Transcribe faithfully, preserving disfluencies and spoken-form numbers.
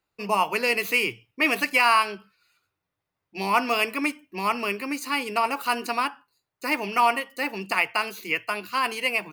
บอกไว้เลยน่ะสิ ไม่เหมือนสักอย่าง หมอนเหมินก็ไม่ หมอนเหมินก็ไม่ใช่ นอนแล้วคันชะมัด จะให้ผมนอนได้ จะให้ผมจ่ายตังค์ เสียตังค่านี้ได้ไง ผม